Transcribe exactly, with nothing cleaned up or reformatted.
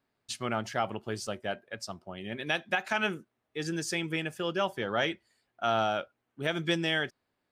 Schmoedown travel to places like that at some point. And, and that, that kind of is in the same vein of Philadelphia, right? Uh, we haven't been there. It's